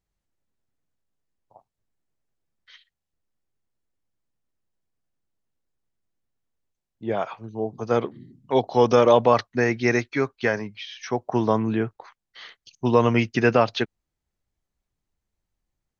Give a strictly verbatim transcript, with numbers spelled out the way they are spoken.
Ya o kadar o kadar abartmaya gerek yok yani çok kullanılıyor. Kullanımı gitgide de artacak.